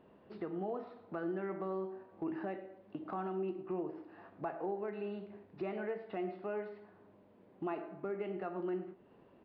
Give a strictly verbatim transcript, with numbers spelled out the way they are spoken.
The most vulnerable would hurt economic growth, but overly generous transfers might burden government.